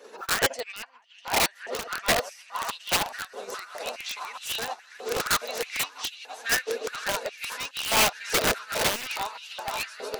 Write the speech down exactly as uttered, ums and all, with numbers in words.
alte Mann aus auf diese griechische Insel, auf diese griechische Insel empfing er diese Kommission von Jesus